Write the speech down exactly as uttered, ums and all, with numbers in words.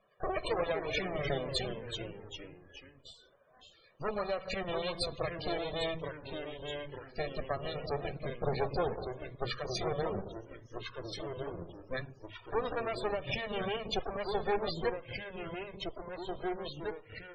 Vamos olhar aqui no índice para aquele que é equipamento projetor, buscacionando, buscacionando, né? Quando eu começo a olhar firmemente, eu começo a ver nos firmemente, eu começo a ver nos